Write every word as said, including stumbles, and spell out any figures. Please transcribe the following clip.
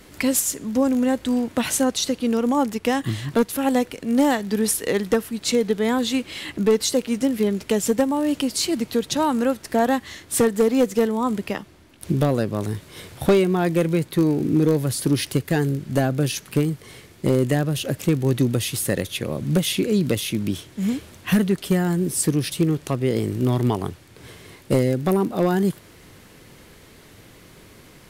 کەس بۆ نمونەت و بەحسات شتێکی نۆرمال دیکە ڕەتفعلێک نە دروست دەفوی چێ دەبەیانژی بێت شتێکی دن فێم دکە سەدەماوەیەکی چییە دکتۆر چاوە مرۆڤ دکارە سەردەریەت گەلوان بکە بەڵێ بەڵێ خۆی ئێمە ئەگەر بێت و مرۆڤ ئەستر و شتەکان دابەش بکەین دابش ئەکرێ بۆ دوو بەشی سەرەکیەوە بەشی ئەی بەشی بی هەردووکیان سروشتین و طەبیعین نۆرمەڵن بەڵام ئەوانەی